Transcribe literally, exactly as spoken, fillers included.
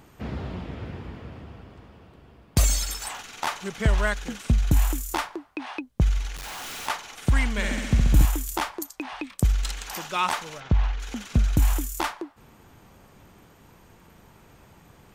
Repair Records. Free Man. The gospel rap.